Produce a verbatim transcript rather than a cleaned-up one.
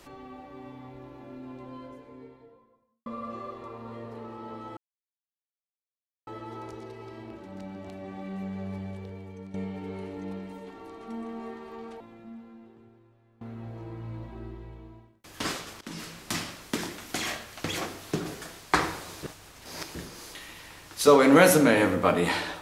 So in resume, everybody,